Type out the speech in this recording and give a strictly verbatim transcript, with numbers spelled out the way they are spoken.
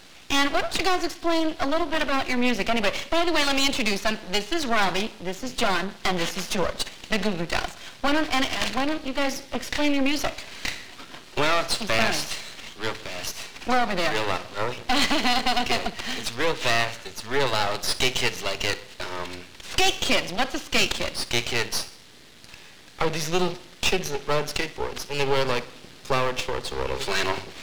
And why don't you guys explain a little bit about your music? Anyway, by the way, let me introduce them. This is Robbie, this is John, and this is George, the Goo Goo Dolls. Why don't, and, uh, why don't you guys explain your music? Well, it's, it's fast, funny. real fast. We're over there. Real loud, really? Okay. It's real fast, it's real loud. Skate kids like it. Um, skate kids? What's a skate kid? Skate kids are these little kids that ride skateboards, and they wear like flowered shorts or whatever. Flannel.